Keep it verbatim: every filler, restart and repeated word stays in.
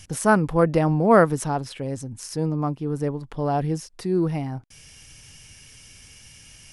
The sun poured down more of his hottest rays, and soon the monkey was able to pull out his two hands.